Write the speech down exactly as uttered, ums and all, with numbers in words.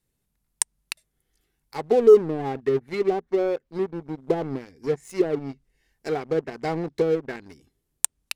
Abolo nɔa ɖevi la ƒe nuɖuɖugba me ɣe sia ɣi elabe dada ŋutɔe ɖanɛ.